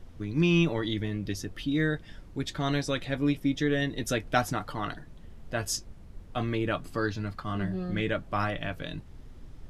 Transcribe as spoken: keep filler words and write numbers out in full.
Me or even Disappear, which Connor's like heavily featured in. It's like, that's not Connor. That's a made up version of Connor, mm-hmm. made up by Evan.